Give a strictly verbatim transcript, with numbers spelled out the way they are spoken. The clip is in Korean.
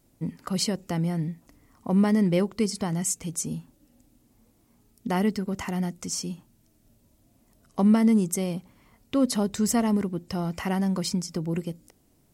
것이었다면 엄마는 매혹되지도 않았을 테지. 나를 두고 달아났듯이. 엄마는 이제 또 저 두 사람으로부터 달아난 것인지도 모르겠다.